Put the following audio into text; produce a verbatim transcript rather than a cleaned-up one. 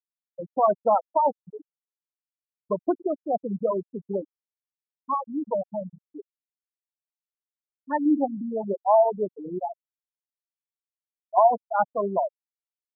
as far as God prospers. So put yourself in Job's situation. How are you going to handle this? How are you going to deal with all this life? All shots are lost.